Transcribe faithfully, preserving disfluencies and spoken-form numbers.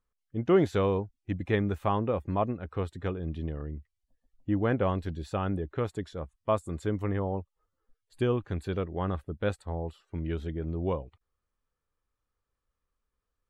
In doing so, he became the founder of modern acoustical engineering. He went on to design the acoustics of Boston Symphony Hall, still considered one of the best halls for music in the world.